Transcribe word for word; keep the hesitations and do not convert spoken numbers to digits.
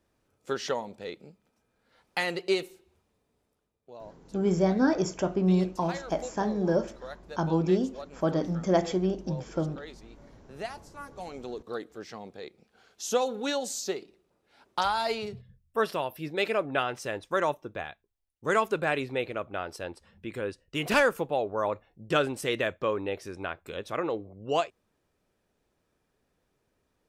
for Sean Payton. And if Louisiana is dropping me off at Sunlove Abode for the intellectually infirm. That's not going to look great for Sean Payton. So we'll see. I First off, he's making up nonsense right off the bat. Right off the bat, he's making up nonsense because the entire football world doesn't say that Bo Nix is not good. So I don't know what